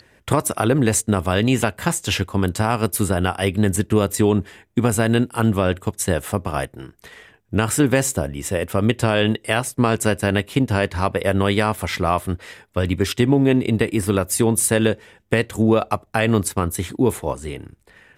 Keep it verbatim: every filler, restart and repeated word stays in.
Trotz allem lässt Nawalny sarkastische Kommentare zu seiner eigenen Situation über seinen Anwalt Kopzew verbreiten. Nach Silvester ließ er etwa mitteilen, erstmals seit seiner Kindheit habe er Neujahr verschlafen, weil die Bestimmungen in der Isolationszelle Bettruhe ab einundzwanzig Uhr vorsehen.